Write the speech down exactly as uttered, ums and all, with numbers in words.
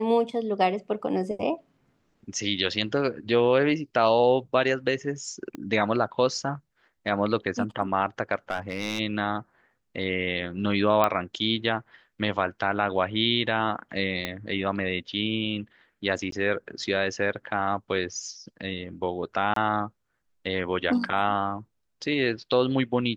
muchos lugares por conocer. Sí, yo siento, yo he visitado varias veces, digamos, la costa, digamos lo que es Santa Ujú. Marta, Cartagena, eh, no he ido a Barranquilla, me falta La Guajira, eh, he ido a Medellín y así cer- ciudades cerca, pues eh, Bogotá, eh, Boyacá, sí, es todo es muy bonito.